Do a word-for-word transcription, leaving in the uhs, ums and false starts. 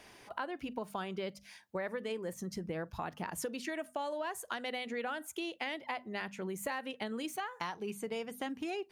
Other people find it wherever they listen to their podcast. So be sure to follow us. I'm at Andrea Donsky and at Naturally Savvy. And Lisa? At Lisa Davis, M P H.